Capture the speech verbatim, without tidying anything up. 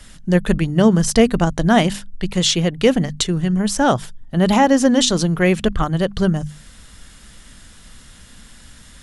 There could be no mistake about the knife, because she had given it to him herself, and had had his initials engraved upon it at Plymouth.